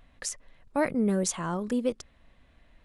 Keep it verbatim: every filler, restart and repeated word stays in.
Martin knows how. Leave it.